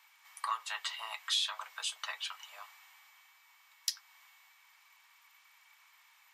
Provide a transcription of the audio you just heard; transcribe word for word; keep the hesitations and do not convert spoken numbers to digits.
Going to text. I'm going to put some text on here.